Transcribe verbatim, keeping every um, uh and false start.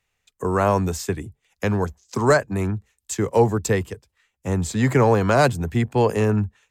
around the city and were threatening to overtake it. And so you can only imagine the people in